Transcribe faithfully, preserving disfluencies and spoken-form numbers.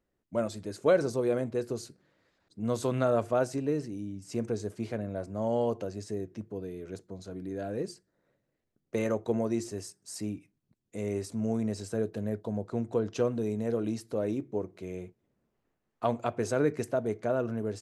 Bueno, si te esfuerzas, obviamente estos no son nada fáciles y siempre se fijan en las notas y ese tipo de responsabilidades, pero como dices, sí, es muy necesario tener como que un colchón de dinero listo ahí porque aun- a pesar de que está becada la universidad,